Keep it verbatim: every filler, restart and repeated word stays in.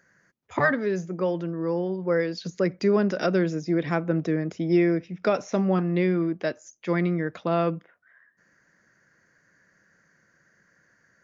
part of it is the golden rule, where it's just like do unto others as you would have them do unto you. If you've got someone new that's joining your club,